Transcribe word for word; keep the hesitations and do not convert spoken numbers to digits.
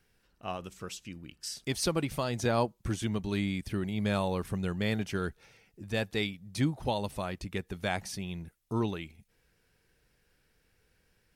uh, the first few weeks. If somebody finds out, presumably through an email or from their manager, that they do qualify to get the vaccine early,